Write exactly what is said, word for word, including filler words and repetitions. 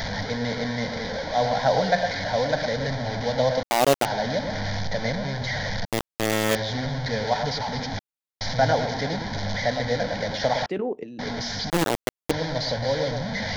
ان ان او هقول لك هقول لك لان الموضوع دوت اتعرض عليا تمام زوج واحده صاحبتي، فانا قلت له خلي بالك، يعني شرحت له النصبايه دي